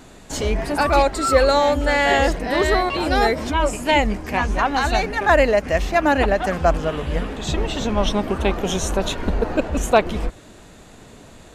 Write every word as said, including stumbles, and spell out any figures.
Przez oczy, oczy zielone, dużo innych. No, Zenka. Ja ale i Marylę też. Ja Marylę też bardzo lubię. Cieszymy się, że można tutaj korzystać z takich